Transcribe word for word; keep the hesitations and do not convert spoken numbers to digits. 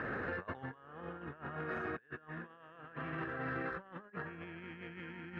ואומר לך בדמייך חיי